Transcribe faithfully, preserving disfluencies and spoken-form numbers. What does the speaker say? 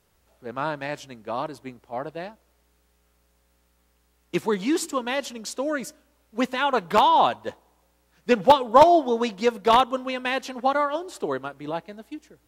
Am I imagining God as being part of that? If we're used to imagining stories without a God, then what role will we give God when we imagine what our own story might be like in the future?